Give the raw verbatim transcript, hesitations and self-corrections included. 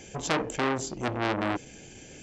Concept feels it will be